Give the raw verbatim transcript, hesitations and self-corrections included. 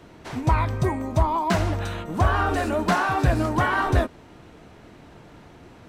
My groove on, round and around and around.